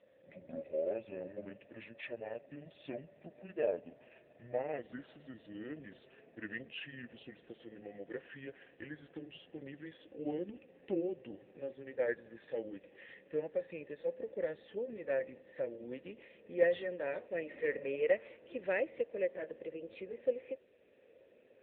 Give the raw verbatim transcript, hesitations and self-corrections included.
Outubro Rosa é um momento para a gente chamar a atenção para o cuidado. Mas esses exames preventivos, solicitação de mamografia, eles estão disponíveis o ano todo nas unidades de saúde. Então, a paciente é só procurar a sua unidade de saúde e agendar com a enfermeira que vai ser coletado preventivo e solicitado.